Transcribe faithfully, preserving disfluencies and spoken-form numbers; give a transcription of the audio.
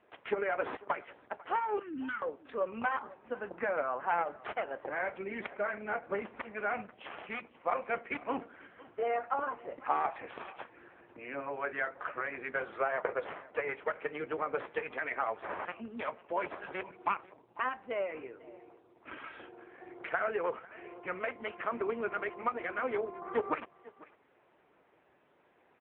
Purely out of spite. How now to a mouth of a girl, how terrible. At least I'm not wasting it on cheap, vulgar people. They're artists. Artists. You with your crazy desire for the stage. What can you do on the stage anyhow? Sing? Your voice is impossible. How dare you? Carol, you, you made me come to England to make money, and now you, you wait.